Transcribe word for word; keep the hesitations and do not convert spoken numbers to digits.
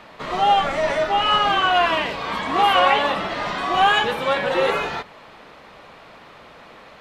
Five, nine, one,